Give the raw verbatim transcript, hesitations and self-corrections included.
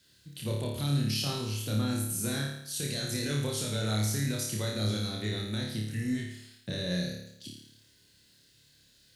qui ne va pas prendre une chance justement en se disant ce gardien-là va se relancer lorsqu'il va être dans un environnement qui est plus... Euh, qui,